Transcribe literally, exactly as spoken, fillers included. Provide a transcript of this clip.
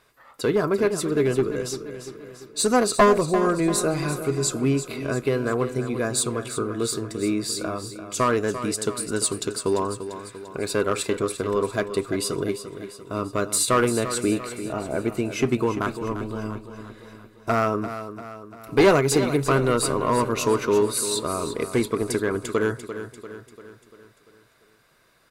So yeah, I'm excited to see what they're going to do with this. So that is all the horror news that I have for this week. Again, I want to thank you guys so much for listening to these. Um, sorry that these took this one took so long. Like I said, our schedule's been a little hectic recently. Um, but starting next week, uh, everything should be going back normal now. Um, but yeah, like I said, you can find us on all of our socials, um, Facebook, Instagram, and Twitter.